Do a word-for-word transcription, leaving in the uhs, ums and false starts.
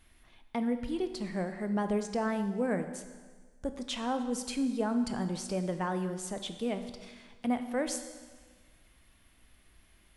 and repeated to her her mother's dying words, but the child was too young to understand the value of such a gift, and at first